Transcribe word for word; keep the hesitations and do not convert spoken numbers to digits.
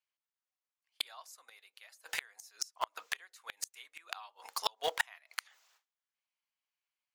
He also made a guest appearances on the Bitter Twins' debut album Global Panic!